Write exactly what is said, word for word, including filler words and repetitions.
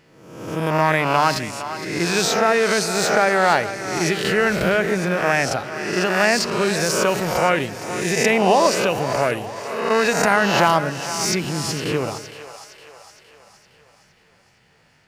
from the nineteen nineties. Is it Australia versus Australia A? Is it Kieran Perkins in Atlanta? Is it Lance Klusener self-imploding? Is it Dean Wallace self-imploding? Or is it Darren Jarman sinking St Kilda?